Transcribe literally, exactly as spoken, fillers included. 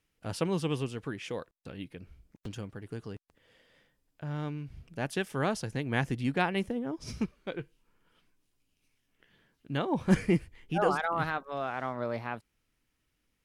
Uh, some of those episodes are pretty short, so you can listen to them pretty quickly. Um, that's it for us, I think. Matthew, do you got anything else? No, he no, does. I don't have. A, I don't really have